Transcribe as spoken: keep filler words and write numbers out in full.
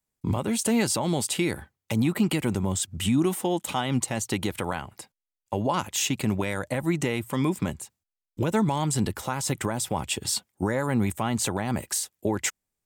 Mother's Day is almost here, and you can get her the most beautiful, time-tested gift around. A watch she can wear every day for movement. Whether mom's into classic dress watches, rare and refined ceramics, or tr-